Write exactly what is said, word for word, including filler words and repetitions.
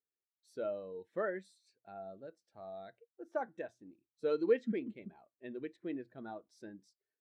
So first, uh, let's talk. Let's talk Destiny. So the Witch Queen came out, and the Witch Queen has come out since